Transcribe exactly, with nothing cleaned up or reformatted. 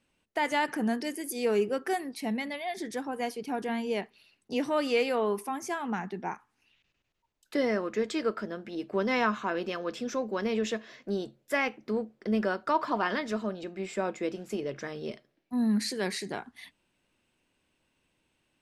大家可能对自己有一个更全面的认识之后再去挑专业，以后也有方向嘛，对吧？对，我觉得这个可能比国内要好一点。我听说国内就是你在读那个高考完了之后，你就必须要决定自己的专业。嗯，是的，是的。